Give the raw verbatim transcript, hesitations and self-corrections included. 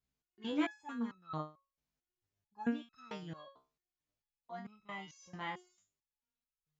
皆様のご理解をお願いします。